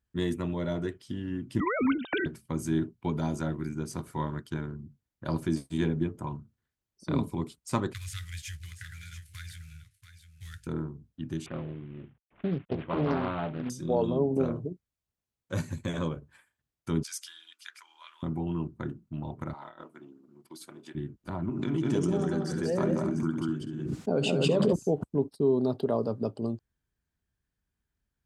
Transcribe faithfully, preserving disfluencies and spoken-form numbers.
minha ex-namorada que, que fazer podar as árvores dessa forma, que é, ela fez engenharia ambiental. Né? Ela Sim. falou que, sabe aquelas árvores de rua que a galera faz um, faz um corta e deixa um, Sim, um tipo ovalado, um assim, bolão, e tal. né? Ela, então diz que, que aquilo lá não é bom, não, faz mal pra árvore, não funciona direito. Ah, não, eu não entendo, na verdade, os detalhes, porque... Eu acho que quebra um pouco o fluxo natural da, da planta.